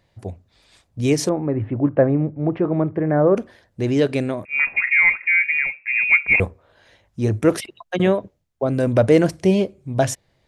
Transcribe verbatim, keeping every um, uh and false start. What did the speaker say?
po. Y eso me dificulta a mí mu- mucho como entrenador debido a que no... Y el próximo año, cuando Mbappé no esté, va a ser